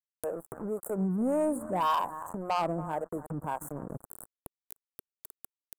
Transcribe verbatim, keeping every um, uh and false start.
we can use that to model how to be compassionate.